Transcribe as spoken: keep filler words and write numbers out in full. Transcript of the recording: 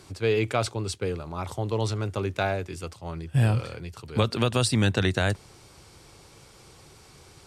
twee E K's konden spelen. Maar gewoon door onze mentaliteit is dat gewoon niet, ja. uh, niet gebeurd. Wat, wat was die mentaliteit?